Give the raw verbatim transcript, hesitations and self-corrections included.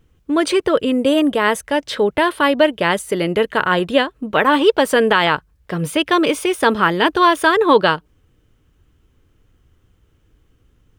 मुझे तो इंडेन गैस का छोटा फाइबर गैस सिलेंडर का आइडिया बड़ा ही पसंद आया। कम से कम इसे संभालना तो आसान होगा।